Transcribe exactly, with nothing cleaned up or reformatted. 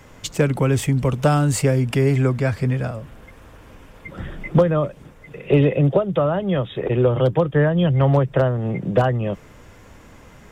¿Cuál es su importancia y qué es lo que ha generado? Bueno, en cuanto a daños, los reportes de daños no muestran daños.